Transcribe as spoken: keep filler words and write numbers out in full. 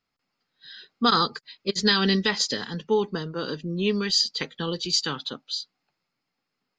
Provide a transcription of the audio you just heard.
Mark is now an investor and board member of numerous technology startups.